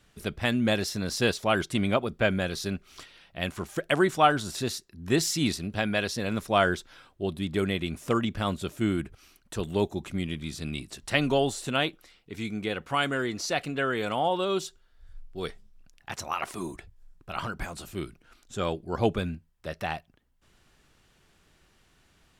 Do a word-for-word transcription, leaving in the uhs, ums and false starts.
The Penn Medicine Assist, Flyers teaming up with Penn Medicine. And for every Flyers Assist this season, Penn Medicine and the Flyers will be donating thirty pounds of food to local communities in need. So ten goals tonight. If you can get a primary and secondary on all those, boy, that's a lot of food, about one hundred pounds of food. So we're hoping that that